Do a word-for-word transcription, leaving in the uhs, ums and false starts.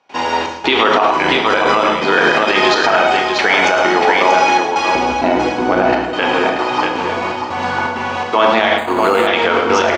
People are talking, people are talking, or they just kind of, they just drains out of your world. And when I, the only thing I can really think of is like,